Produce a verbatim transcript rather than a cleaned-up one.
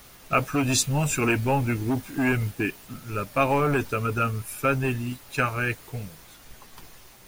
(Applaudissements sur les bancs du groupe U M P.) La parole est à Madame Fanélie Carrey-Conte.